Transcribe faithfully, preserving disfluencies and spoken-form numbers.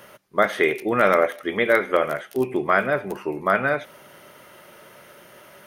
Va ser una de les primeres dones otomanes musulmanes.